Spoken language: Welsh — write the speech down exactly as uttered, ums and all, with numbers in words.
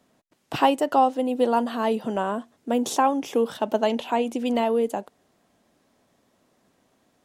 Paid â gofyn i fi lanhau hwnna, mae'n llawn llwch a byddai'n rhaid i fi newid ag